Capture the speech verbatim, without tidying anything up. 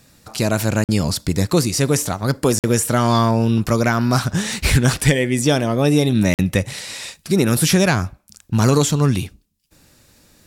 Chiara Ferragni ospite, così sequestrava, che poi sequestrava un programma in una televisione, ma come ti viene in mente? Quindi non succederà, ma loro sono lì.